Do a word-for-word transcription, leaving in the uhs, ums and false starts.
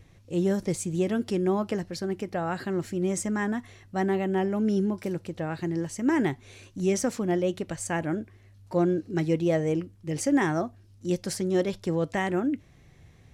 Ellos decidieron que no, que las personas que trabajan los fines de semana van a ganar lo mismo que los que trabajan en la semana. Y eso fue una ley que pasaron con mayoría del, del Senado, y estos señores que votaron